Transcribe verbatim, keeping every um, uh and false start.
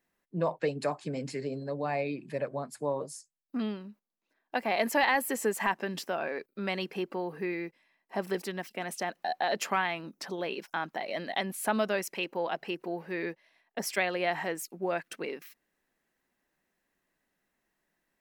not being documented in the way that it once was. Mm. Okay, and so as this has happened, though, many people who have lived in Afghanistan are trying to leave, aren't they? And and some of those people are people who Australia has worked with.